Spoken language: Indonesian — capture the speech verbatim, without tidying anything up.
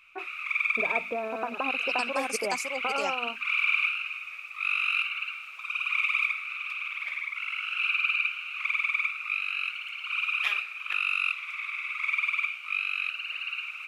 nggak ada tanpa harus kita suruh harus gitu kita ya? suruh gitu ya. Oh.